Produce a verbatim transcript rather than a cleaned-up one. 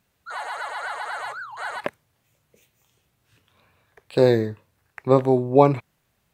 Okay, level one.